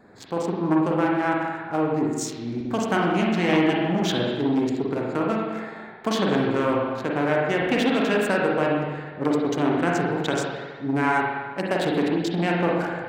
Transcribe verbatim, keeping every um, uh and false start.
Sposób montowania audycji. Postanowiłem, że ja jednak muszę w tym miejscu pracować. Poszedłem do sekretariatu. pierwszego czerwca dokładnie rozpocząłem pracę wówczas na etacie technicznym jako